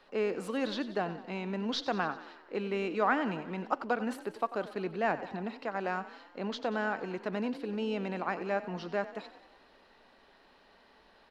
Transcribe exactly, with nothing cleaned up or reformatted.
صغير جدا من مجتمع اللي يعاني من أكبر نسبة فقر في البلاد. احنا بنحكي على مجتمع اللي ثمانين بالمئة من العائلات موجودات تحت